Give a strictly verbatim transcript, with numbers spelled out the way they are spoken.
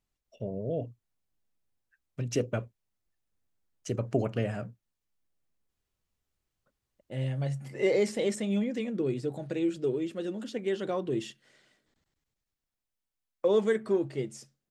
โหมันเจ็บแบบเจ็บแบบปวดเลยอะครับÉ, mas esse, esse tem um e eu tenho dois. Eu comprei os dois, mas eu nunca cheguei a jogar o dois. Overcooked.